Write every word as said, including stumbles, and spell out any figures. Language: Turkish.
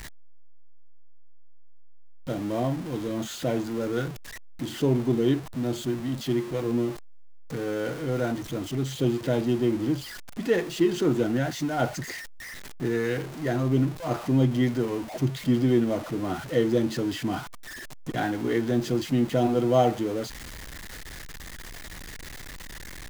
Tamam. O zaman stajları bir sorgulayıp nasıl bir içerik var onu e, öğrendikten sonra stajı tercih edebiliriz. Bir de şeyi soracağım ya. Şimdi artık e, yani o benim aklıma girdi. O kurt girdi benim aklıma. Evden çalışma. Yani bu evden çalışma imkanları var diyorlar.